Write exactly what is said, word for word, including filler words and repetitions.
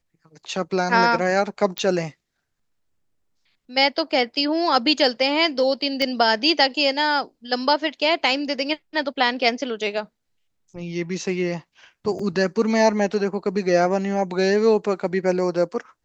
अच्छा प्लान लग रहा हाँ, है यार, कब चलें? मैं तो कहती हूँ अभी चलते हैं दो तीन दिन बाद ही, ताकि है ना, लंबा फिर क्या है, टाइम दे देंगे ना तो प्लान कैंसिल हो जाएगा। नहीं, ये भी सही है। तो उदयपुर में यार मैं तो देखो कभी गया हुआ नहीं हूँ, आप गए हुए हो प- कभी पहले उदयपुर?